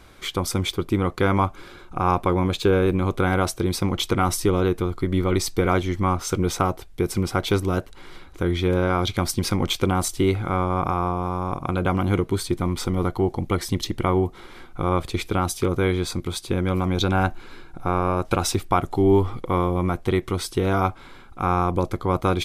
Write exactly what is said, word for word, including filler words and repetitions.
Už tam jsem čtvrtým rokem a, a pak mám ještě jednoho trenéra, s kterým jsem od čtrnácti let, je to takový bývalý zpěvač, už má sedmdesát pět sedmdesát šest let, takže já říkám, s ním jsem od čtrnácti a, a, a nedám na něho dopustit. Tam jsem měl takovou komplexní přípravu v těch čtrnácti letech, že jsem prostě měl naměřené trasy v parku, metry prostě a, a byla taková ta, když